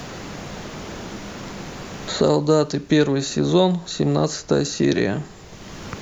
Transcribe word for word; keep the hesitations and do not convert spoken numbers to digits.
солдаты первый сезон семнадцатая серия